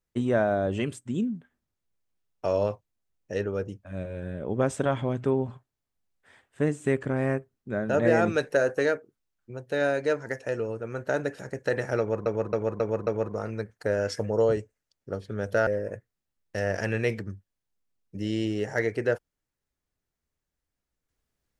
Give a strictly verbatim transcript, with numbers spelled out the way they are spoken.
هي جيمس دين. اه، حلوة دي. أه وبسرح واتوه في الذكريات، طب يا هي عم، دي. انت انت جاب ما انت جايب حاجات حلوة أهو. طب ما انت عندك في حاجات تانية حلوة برضه برضه برضه برضه برضه عندك آه، ساموراي، لو سمعتها. آه، انا نجم، دي حاجة كده.